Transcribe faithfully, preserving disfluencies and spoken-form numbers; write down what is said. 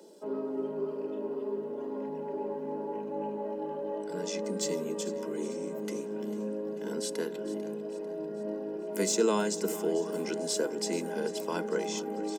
And as you continue to breathe deeply and steadily, visualize the four hundred seventeen hertz vibrations